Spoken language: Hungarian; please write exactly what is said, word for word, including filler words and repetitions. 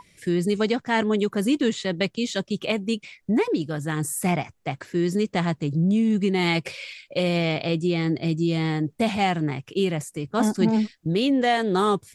főzni, vagy akár mondjuk az idősebbek is, akik eddig nem igazán szerettek főzni, tehát egy nyűgnek, egy ilyen, egy ilyen tehernek érezték azt, uh-huh. hogy minden nap